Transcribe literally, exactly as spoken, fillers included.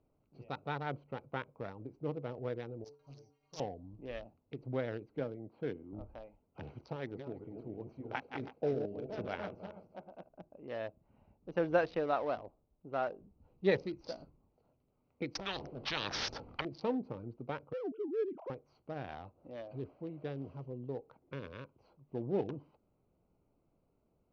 yeah. that, that abstract background. It's not about where the animal is from. Yeah. It's where it's going to. Okay. And if a tiger's walking towards you, that is all it's about. Yeah. So does that show that well? Is that? Yes, it's uh, it's not just. And sometimes the background is really quite spare. Yeah. And if we then have a look at the wolf,